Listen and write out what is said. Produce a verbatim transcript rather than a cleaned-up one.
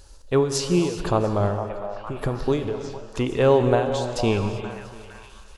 It was he of Connemara. He completed the ill-matched team.